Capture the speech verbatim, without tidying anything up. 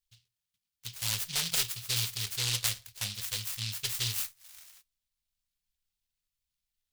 because Monday to Thursday is all about the conversations. This is